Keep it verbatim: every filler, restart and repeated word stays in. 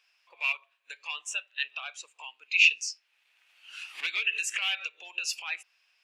About the concept and types of competitions. We're going to describe the Porter's five